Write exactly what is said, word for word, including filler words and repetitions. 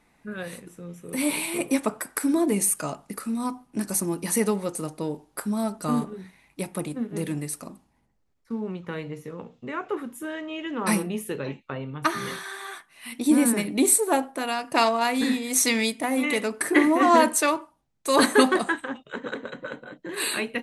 はい、そうそうそうそえー、やっぱく熊ですか？熊、なんかその野生動物だと熊う。うんがうん。やっぱり出るんうんうん。ですか？そうみたいですよ。で、あと普通にいるのはあのはい。リスがいっぱいいまあすね。あ、いいですね。はい。リスだったら可愛いし見たいけね。ど、熊はちょっと。会いた